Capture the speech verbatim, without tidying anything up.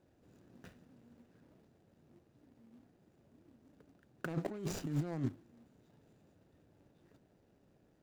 какой сезон